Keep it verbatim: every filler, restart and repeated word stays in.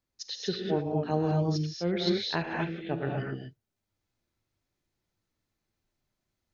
to form Colonial's first active government.